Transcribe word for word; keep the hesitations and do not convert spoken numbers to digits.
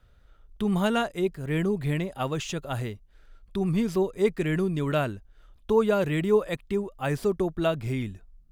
तुम्हाला एक रेणू घेणे आवश्यक आहे, तुम्ही जो एक रेणू निवडाल तो या रेडिओॲक्टिव्ह आयसोटोपला घेईल.